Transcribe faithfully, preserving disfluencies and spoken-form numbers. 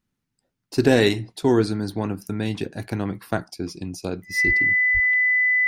Today, tourism is one of the major economic factors inside the city.